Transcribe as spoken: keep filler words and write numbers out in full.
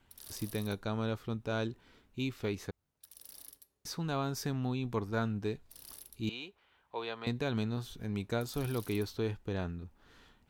así tenga cámara frontal y Face I D. Es un avance muy importante y obviamente, al menos en mi caso, es lo que yo estoy esperando.